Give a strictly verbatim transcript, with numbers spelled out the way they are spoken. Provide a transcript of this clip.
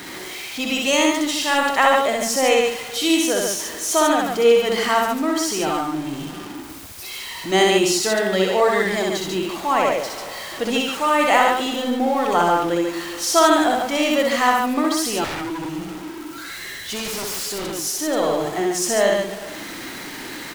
He began to shout out and say, "Jesus, Son of David, have mercy on me." Many sternly ordered him to be quiet, but he cried out even more loudly, "Son of David, have mercy on me." Jesus stood still and said,